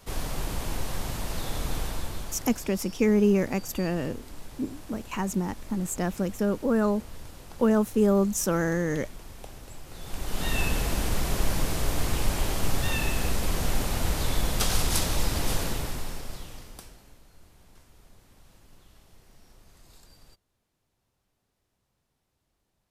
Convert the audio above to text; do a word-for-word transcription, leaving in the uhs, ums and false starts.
extra security or extra like hazmat kind of stuff, like so oil oil fields or